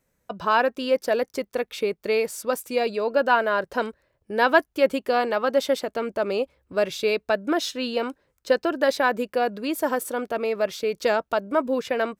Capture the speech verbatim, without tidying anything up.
भारतीयचलच्चित्रक्षेत्रे स्वस्य योगदानार्थं नवत्यधिक नवदशशतं तमे वर्षे पद्मश्रियं, चतुर्दशाधिक द्विसहस्रं तमे वर्षे च पद्मभूषणं